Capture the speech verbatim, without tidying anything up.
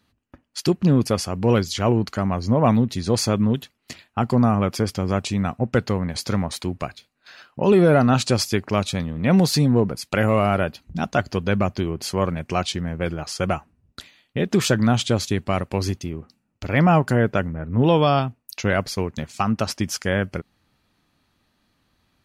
Stupňujúca sa bolesť žalúdka ma znova núti zosadnúť, ako náhle cesta začína opätovne strmo stúpať. Olivera našťastie k tlačeniu nemusím vôbec prehovárať a takto debatujúc svorne tlačíme vedľa seba. Je tu však našťastie pár pozitív. Premávka je takmer nulová, čo je absolútne fantastické.